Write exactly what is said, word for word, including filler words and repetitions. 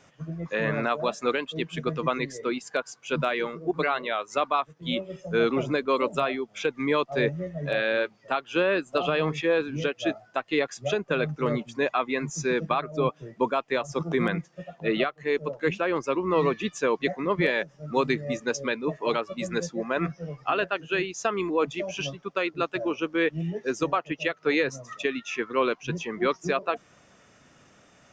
Na własnoręcznie przygotowanych stoiskach sprzedają ubrania, zabawki, różnego rodzaju przedmioty. Także zdarzają się rzeczy takie jak sprzęt elektroniczny, a więc bardzo bogaty asortyment. Jak podkreślają zarówno rodzice, opiekunowie młodych biznesmenów oraz bizneswomen, ale także i sami młodzi przyszli tutaj dlatego, żeby zobaczyć, jak to jest wcielić się w rolę przedsiębiorcy, a tak